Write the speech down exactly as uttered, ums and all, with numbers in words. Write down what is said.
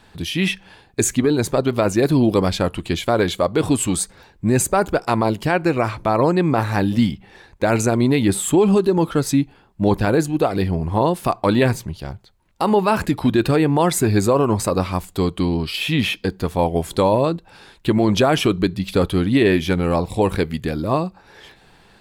شش اسکیبل نسبت به وضعیت حقوق بشر تو کشورش و به خصوص نسبت به عملکرد رهبران محلی در زمینه صلح و دموکراسی معترض بود و علیه اونها فعالیت میکرد. اما وقتی کودتای مارس هزار و نهصد و هفتاد و شش اتفاق افتاد که منجر شد به دیکتاتوری ژنرال خورخه ویدلا،